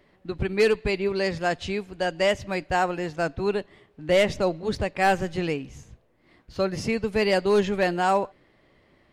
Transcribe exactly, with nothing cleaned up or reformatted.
do primeiro período legislativo da décima oitava legislatura desta augusta Casa de Leis. Solicito o vereador Juvenal